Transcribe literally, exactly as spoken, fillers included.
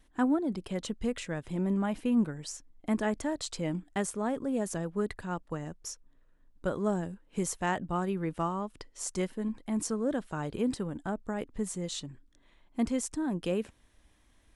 I wanted to catch a picture of him in my fingers, and I touched him as lightly as I would cobwebs. But lo, his fat body revolved, stiffened, and solidified into an upright position, and his tongue gave